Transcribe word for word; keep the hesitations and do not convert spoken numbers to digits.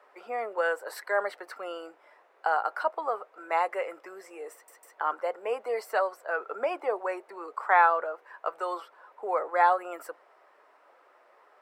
The hearing was a skirmish between uh, a couple of MAGA enthusiasts um, that made themselves uh, made their way through a crowd of, of those who were rallying support.